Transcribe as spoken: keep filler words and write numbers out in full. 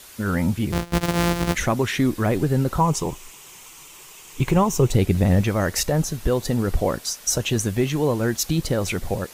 mirroring view. Troubleshoot right within the console. You can also take advantage of our extensive built-in reports, such as the Visual Alerts Details report,